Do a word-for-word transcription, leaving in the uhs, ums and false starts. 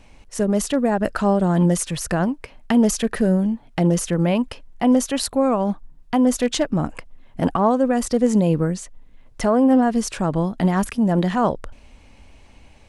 So Mister Rabbit called on Mister Skunk, and Mister Coon, and Mister Mink, and Mister Squirrel, and Mister Chipmunk, and all the rest of his neighbors, telling them of his trouble and asking them to help.